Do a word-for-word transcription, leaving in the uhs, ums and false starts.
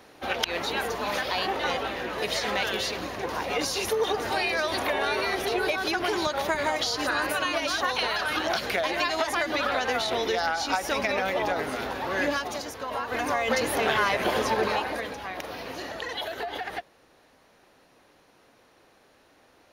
And she's told Ike that if she met you, she would die. And she's a little four-year-old girl. If you can look for her, she's on somebody's shoulder. Okay. I think it was her big brother's shoulder. Yeah, she's I so think beautiful. I know what you're talking about. You have to just go over to her and just say hi because you would make her